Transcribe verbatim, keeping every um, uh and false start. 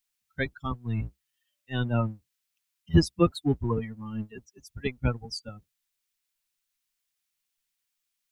Craig Conley, and um, his books will blow your mind. It's it's pretty incredible stuff.